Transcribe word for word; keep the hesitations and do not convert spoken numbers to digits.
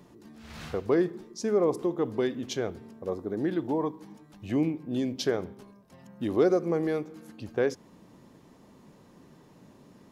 Хэбэй с северо-востока Бэй-Ичэн разгромили город Юннинчэн. И в этот момент в китайском